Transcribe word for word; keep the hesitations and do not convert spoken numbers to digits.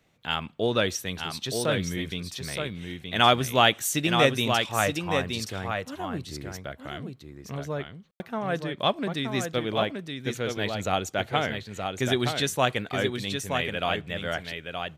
Um, all those things um, was just so moving to me. So moving and I was me. like sitting and there the like, entire sitting time, there the entire going, time. Why don't we do this back home? Why don't we do this back I was like, home? Why can't I, I do? Like, I want to do this, but with like the First Nations artists back home, because it was just like an opening to me that I'd never actually that I'd